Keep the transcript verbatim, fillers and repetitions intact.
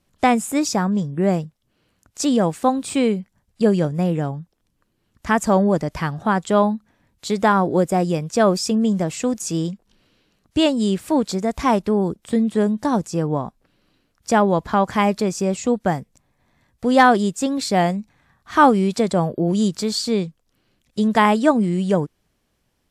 但思想敏锐，既有风趣又有内容。他从我的谈话中知道我在研究新命的书籍，便以负直的态度谆谆告诫我，叫我抛开这些书本，不要以精神耗于这种无益之事，应该用于有